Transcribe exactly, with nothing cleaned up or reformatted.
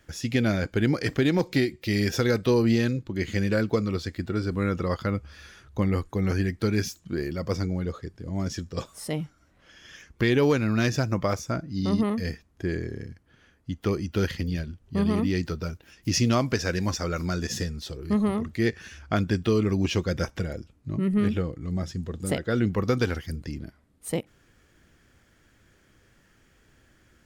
Así que nada, esperemos, esperemos que, que salga todo bien, porque en general cuando los escritores se ponen a trabajar con los, con los directores, eh, la pasan como el ojete, vamos a decir todo. Sí. Pero bueno, en una de esas no pasa y uh-huh. este y, to, y todo es genial, y uh-huh. alegría y total. Y si no, empezaremos a hablar mal de Censor, ¿viejo? Uh-huh. Porque ante todo el orgullo catastral, ¿no? Uh-huh. Es lo, lo más importante. Sí. Acá lo importante es la Argentina. Sí.